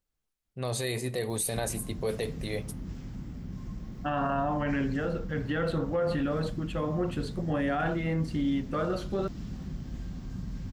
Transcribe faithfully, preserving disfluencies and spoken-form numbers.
No sé si te gusten así tipo detective. Ah, bueno, el Gears, el Gears of War sí lo he escuchado mucho, es como de aliens y todas esas cosas.